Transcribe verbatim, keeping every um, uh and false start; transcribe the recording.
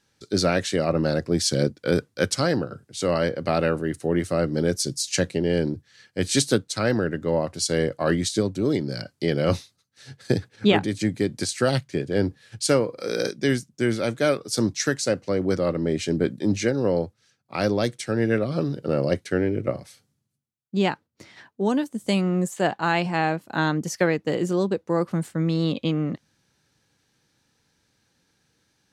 is actually automatically set a, a timer. So I about every forty-five minutes, it's checking in. It's just a timer to go off to say, are you still doing that? You know, yeah. Or did you get distracted? And so uh, there's, there's, I've got some tricks I play with automation, but in general, I like turning it on and I like turning it off. Yeah. One of the things that I have um, discovered that is a little bit broken for me in